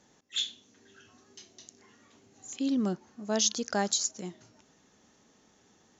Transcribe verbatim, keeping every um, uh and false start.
фильмы в аш ди качестве